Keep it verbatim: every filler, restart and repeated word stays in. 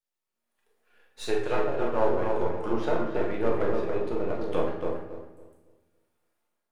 Se trata de una obra inconclusa debido al fallecimiento del actor.